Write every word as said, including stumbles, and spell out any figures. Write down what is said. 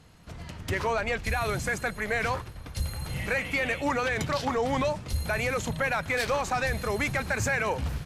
Llegó Daniel tirado, encesta el primero. Rey tiene uno dentro, uno uno. Daniel lo supera, tiene dos adentro, ubica el tercero.